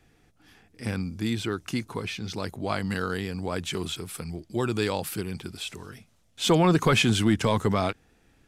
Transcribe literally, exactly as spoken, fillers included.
And these are key questions like why Mary and why Joseph and where do they all fit into the story. So one of the questions we talk about